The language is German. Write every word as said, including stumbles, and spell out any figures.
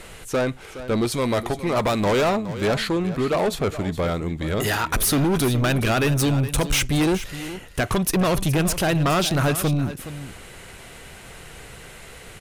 sein. Da müssen wir mal gucken, aber Neuer wäre schon ein blöder Ausfall für die Bayern irgendwie, ja? Ja, absolut. Und ich meine, gerade in so einem Topspiel, da kommt es immer auf die ganz kleinen Margen halt von